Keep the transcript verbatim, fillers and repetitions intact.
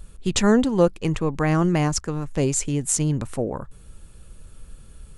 He turned to look into a brown mask of a face he had seen before.